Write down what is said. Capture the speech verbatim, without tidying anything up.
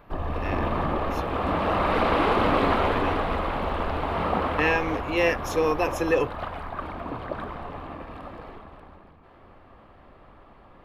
Um, yeah, so that's a little